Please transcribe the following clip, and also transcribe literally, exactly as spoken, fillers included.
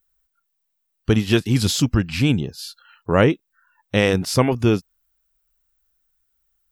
but he's just he's a super genius, right? And some of the